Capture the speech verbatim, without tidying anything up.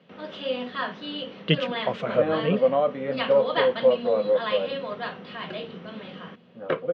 โอเคค่ะพี่คือโรงแรมสวยมากอยากรู้ว่าแบบมันมีมุมอะไรให้มดแบบถ่ายได้อีกบ้างไหมคะ